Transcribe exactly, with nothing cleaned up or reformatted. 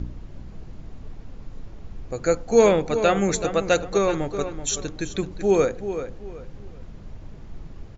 По какому? Потому что по такому, что ты тупой.